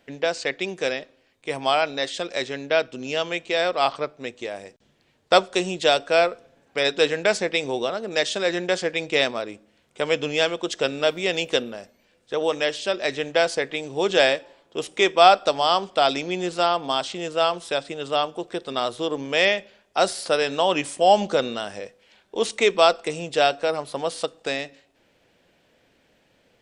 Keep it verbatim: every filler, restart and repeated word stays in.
Agenda setting करें कि हमारा नेशनल एजेंडा दुनिया में क्या है और आखिरत में क्या है। तब कहीं जाकर पहले तो एजेंडा सेटिंग होगा ना कि नेशनल एजेंडा सेटिंग क्या है हमारी, कि हमें दुनिया में कुछ करना भी या नहीं करना है। जब वो नेशनल एजेंडा सेटिंग हो जाए तो उसके बाद तमाम तालीमी निज़ाम, माशी निज़ाम, सियासी निज़ाम को उसके तनाजुर में असर नौ रिफॉर्म करना है। उसके बाद कहीं जाकर हम समझ सकते हैं